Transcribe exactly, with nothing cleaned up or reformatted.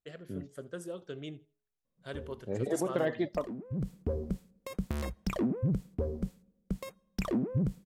بيحب مم. الفانتازيا اكتر. مين؟ هاري بوتر، مش عارف هاري تسمع بوتر عنه ولا اكيد لا. طبعا.